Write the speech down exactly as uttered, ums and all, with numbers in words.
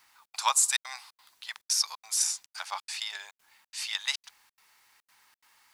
Und trotzdem gibt es uns einfach viel, viel Licht.